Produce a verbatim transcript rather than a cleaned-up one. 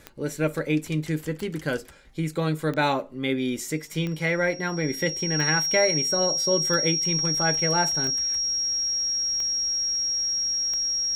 listed up for eighteen two fifty because he's going for about maybe sixteen K right now, maybe fifteen and a half K, and he sold sold for eighteen point five K last time.